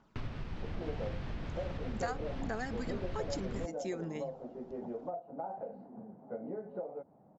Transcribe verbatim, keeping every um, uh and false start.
Да, давай будем очень позитивные.